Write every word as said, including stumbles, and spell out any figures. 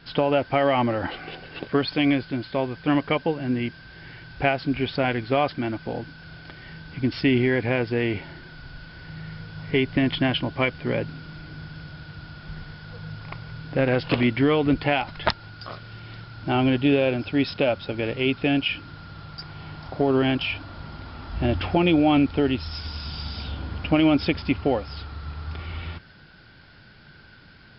Install that pyrometer. First thing is to install the thermocouple and the passenger side exhaust manifold. You can see here it has a eighth inch national pipe thread. That has to be drilled and tapped. Now I'm going to do that in three steps. I've got an eighth inch, quarter inch, and a twenty-one sixty-fourths.